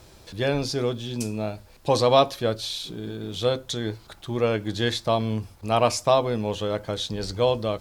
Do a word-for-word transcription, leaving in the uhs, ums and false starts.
więzy rodzinne, pozałatwiać rzeczy, które gdzieś tam narastały, może jakaś niezgoda.